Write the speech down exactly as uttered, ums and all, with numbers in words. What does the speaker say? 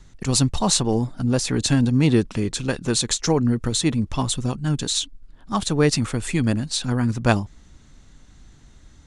It was impossible, unless he returned immediately, to let this extraordinary proceeding pass without notice. After waiting for a few minutes, I rang the bell.